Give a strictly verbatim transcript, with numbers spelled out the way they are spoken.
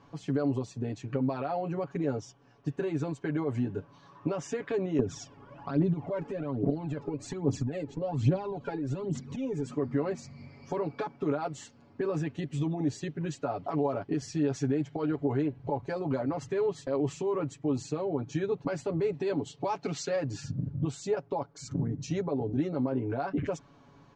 Nós tivemos um acidente em Cambará, onde uma criança de três anos perdeu a vida. Nas cercanias ali do quarteirão onde aconteceu o acidente, nós já localizamos quinze escorpiões, foram capturados pelas equipes do município e do estado. Agora, esse acidente pode ocorrer em qualquer lugar. Nós temos é, o soro à disposição, o antídoto, mas também temos quatro sedes do Ciatox, Curitiba, Londrina, Maringá e Cascavel.